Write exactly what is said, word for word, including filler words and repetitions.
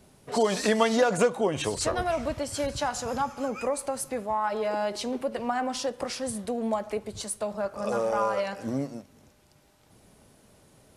І маньяк закінчився. Що нам робити з цією чашею? Вона ну, просто співає. Чи ми маємо про щось думати під час того, як вона грає?